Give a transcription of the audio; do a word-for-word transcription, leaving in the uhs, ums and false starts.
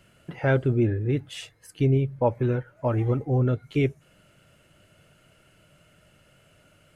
You don't have to be rich, skinny, popular, or even own a cape.